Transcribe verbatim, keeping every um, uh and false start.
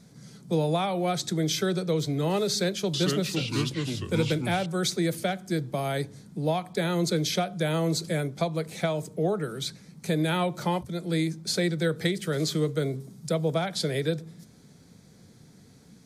will allow us to ensure that those non-essential businesses, businesses that have been adversely affected by lockdowns and shutdowns and public health orders can now confidently say to their patrons who have been double vaccinated,